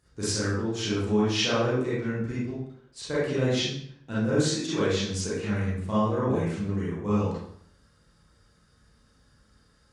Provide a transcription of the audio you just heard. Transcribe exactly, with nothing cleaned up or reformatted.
The cerebral should avoid shallow, ignorant people, speculation, and those situations that carry him farther away from the real world.